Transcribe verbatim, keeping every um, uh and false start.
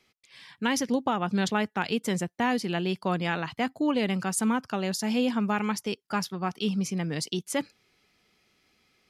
Naiset lupaavat myös laittaa itsensä täysillä likoon ja lähteä kuulijoiden kanssa matkalle, jossa he ihan varmasti kasvavat ihmisinä myös itse.